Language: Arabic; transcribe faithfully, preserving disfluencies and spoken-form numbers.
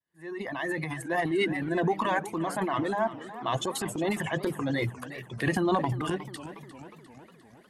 الزياده دي انا عايز اجهز لها ليه؟ لان انا بكره هدخل مثلا اعملها مع الشخص الفلاني في الحته الفلانيه. ابتديت ان انا بضغط